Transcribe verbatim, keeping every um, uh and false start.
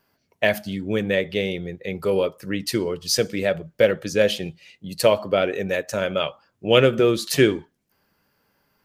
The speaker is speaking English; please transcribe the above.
after you win that game and, and go up three two, or just simply have a better possession. You talk about it in that timeout. One of those two,